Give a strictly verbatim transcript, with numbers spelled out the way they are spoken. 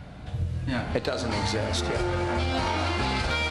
Yeah. It doesn't exist. Yeah.